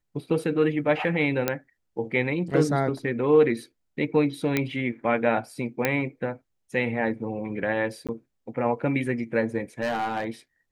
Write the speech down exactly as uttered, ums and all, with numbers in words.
os torcedores de baixa renda, né? Porque nem todos os Exato. torcedores têm condições de pagar cinquenta, cem reais no ingresso, comprar uma camisa de trezentos reais.